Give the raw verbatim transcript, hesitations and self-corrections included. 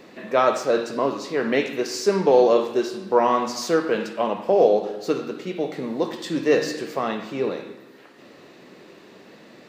God said to Moses, here, make the symbol of this bronze serpent on a pole so that the people can look to this to find healing.